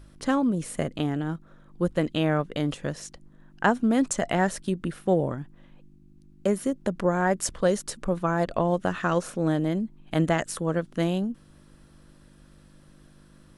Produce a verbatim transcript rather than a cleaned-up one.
"Tell me," said Anna, with an air of interest. "I've meant to ask you before. Is it the bride's place to provide all the house linen and that sort of thing?"